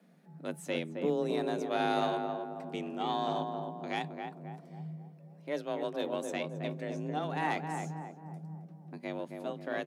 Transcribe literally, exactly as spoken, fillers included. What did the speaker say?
Let's say Boolean as well. Could be null. Okay? Here's what we'll do. We'll say if there's no X, okay, we'll filter it